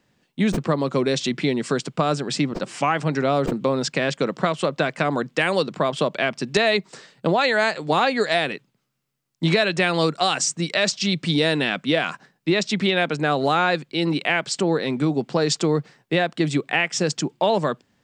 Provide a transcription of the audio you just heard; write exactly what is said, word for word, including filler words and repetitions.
Use the promo code S G P on your first deposit. Receive up to five hundred dollars in bonus cash. Go to prop swap dot com or download the PropSwap app today. And while you're at while you're at it, you got to download us, the S G P N app. Yeah, the S G P N app is now live in the App Store and Google Play Store. The app gives you access to all of our